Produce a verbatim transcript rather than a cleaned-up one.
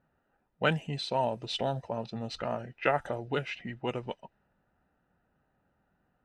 When he saw the storm clouds in the sky, Jaka wished he would have